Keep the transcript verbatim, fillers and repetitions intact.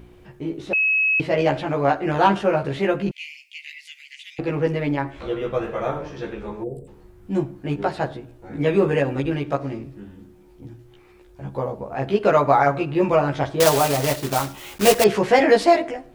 I seria el sanoa, no danso, l'altre zero, qui que no rende benya. Hi havia pa de parar, si és aquell cangú? No, n'hi passat, hi havia breu, ma jo n'hi pa conegui. Aquí, però, aquí, qui on vol dansar, si hi ha guai, a veure si va. Me que hi fa fer el cercle.